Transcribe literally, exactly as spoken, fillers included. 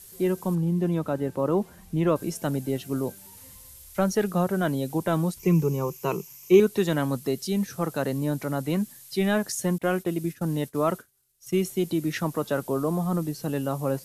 এরকম নিন্দনীয় কাজের পরেও নীরব ইসলামী দেশগুলো। ফ্রান্সের ঘটনা নিয়ে গোটা মুসলিম দুনিয়া উত্তাল। এই উত্তেজনার মধ্যে চীন সরকারের নিয়ন্ত্রণাধীন চীনার সেন্ট্রাল টেলিভিশন নেটওয়ার্ক সিসিটিভি সম্প্রচার করল মহানবী সাল্লাল্লাহু আলাইহি